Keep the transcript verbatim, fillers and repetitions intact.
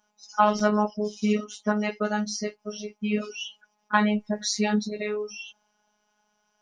Els hemofilius també poden ser positius en infeccions greus.